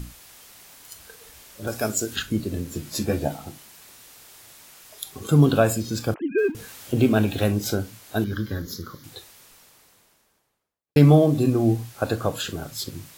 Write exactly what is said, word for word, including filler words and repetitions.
Und das Ganze spielt in den siebziger Jahren. fünfunddreißigstes Kapitel, in dem eine Grenze an ihre Grenzen kommt. Raymond Denot hatte Kopfschmerzen.